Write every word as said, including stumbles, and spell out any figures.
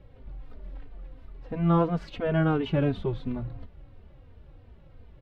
Senin ağzına sıçmayan Ali şerefsiz olsun lan.